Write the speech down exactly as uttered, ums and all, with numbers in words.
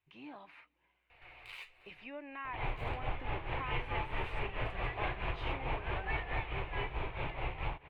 give if you're not going through the process of maturing